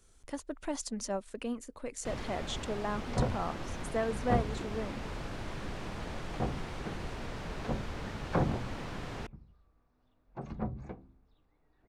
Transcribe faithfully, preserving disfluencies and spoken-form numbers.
Cuthbert pressed himself against the quickset hedge to allow him to pass, as there was very little room.